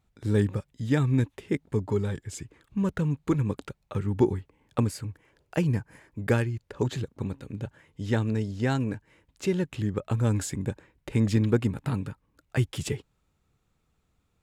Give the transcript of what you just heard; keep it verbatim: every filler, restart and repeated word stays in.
ꯂꯩꯕ ꯌꯥꯝꯅ ꯊꯦꯛꯄ ꯒꯣꯂꯥꯏ ꯑꯁꯤ ꯃꯇꯝ ꯄꯨꯝꯅꯃꯛꯇ ꯑꯔꯨꯕ ꯑꯣꯏ, ꯑꯃꯁꯨꯡ ꯑꯩꯅ ꯒꯥꯔꯤ ꯊꯧꯖꯤꯜꯂꯛꯄ ꯃꯇꯝꯗ ꯌꯥꯝꯅ ꯌꯥꯡꯅ ꯆꯦꯜꯂꯛꯂꯤꯕ ꯑꯉꯥꯡꯁꯤꯡꯗ ꯊꯦꯡꯖꯤꯟꯕꯒꯤ ꯃꯇꯥꯡꯗ ꯑꯩ ꯀꯤꯖꯩ꯫